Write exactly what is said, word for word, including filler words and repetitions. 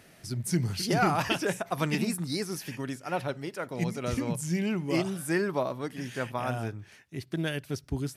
So im Zimmer steht. Ja, aber eine riesen Jesus-Figur, die ist anderthalb Meter groß in, oder so. In Silber. In Silber, wirklich der Wahnsinn. Ja, ich bin da etwas puristisch.